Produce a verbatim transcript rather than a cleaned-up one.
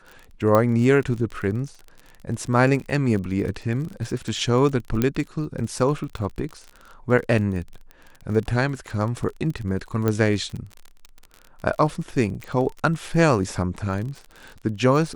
drawing nearer to the prince, and smiling amiably at him as if to show that political and social topics were ended, and the time had come for intimate conversation. I often think how unfairly sometimes the joys